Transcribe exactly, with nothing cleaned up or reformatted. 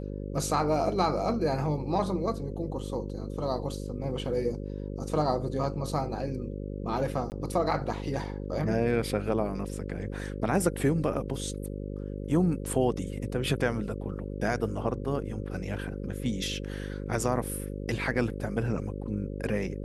بس على الاقل على الاقل يعني هو معظم الوقت بيكون كورسات، يعني اتفرج على كورس تنميه بشريه، اتفرج على فيديوهات مثلا علم، معرفه، بتفرج على الدحيح، فاهم؟ ايوه شغال على نفسك، ايوه. ما انا عايزك في يوم بقى، بص، يوم فاضي انت مش هتعمل ده كله، انت قاعد النهارده يوم فنيخه مفيش. عايز اعرف إيه الحاجه اللي بتعملها لما تكون رايق.